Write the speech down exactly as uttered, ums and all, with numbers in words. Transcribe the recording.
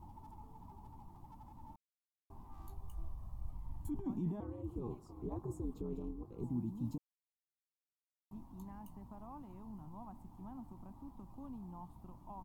Tudun Idara Hills ya kasance wajen buɗe ido da ke in altre parole, una nuova settimana soprattutto con il nostro